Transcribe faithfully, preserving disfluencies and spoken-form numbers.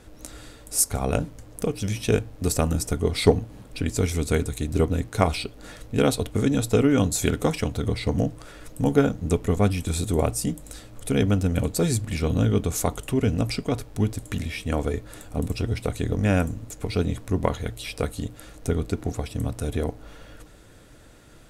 skalę, to oczywiście dostanę z tego szum, czyli coś w rodzaju takiej drobnej kaszy. I teraz odpowiednio sterując wielkością tego szumu, mogę doprowadzić do sytuacji, w której będę miał coś zbliżonego do faktury na przykład płyty pilśniowej albo czegoś takiego. Miałem w poprzednich próbach jakiś taki tego typu właśnie materiał.